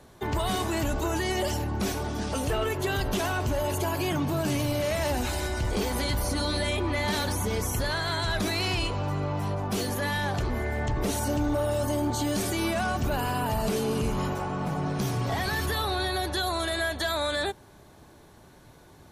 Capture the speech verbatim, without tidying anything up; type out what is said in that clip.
One with a bullet, a loaded gun complex, target and bullet, yeah. Is it too late now to say sorry? Cause I'm missing more than just your body. And I don't, and I don't, and I don't, and I